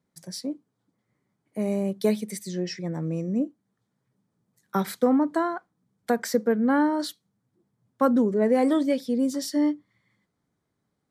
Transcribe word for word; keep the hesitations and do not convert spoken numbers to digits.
ε, και έρχεται στη ζωή σου για να μείνει, αυτόματα τα ξεπερνάς παντού. Δηλαδή αλλιώς διαχειρίζεσαι